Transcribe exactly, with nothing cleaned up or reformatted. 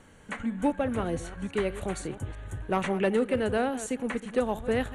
Le plus beau palmarès du kayak français. L'argent glané au Canada, ses compétiteurs hors pair